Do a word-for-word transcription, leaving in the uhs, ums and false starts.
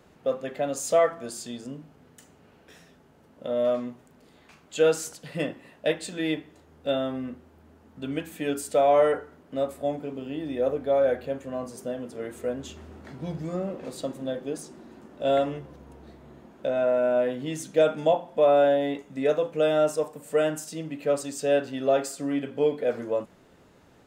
but they kind of suck this season. Um, just actually um, the midfield star, not Franck Ribéry, the other guy, I can't pronounce his name, it's very French, or something like this. Um, uh, he's got mobbed by the other players of the France team because he said he likes to read a book, everyone.